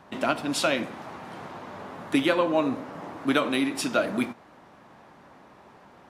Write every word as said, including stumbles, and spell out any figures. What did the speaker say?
Dad, and saying, the yellow one, we don't need it today. We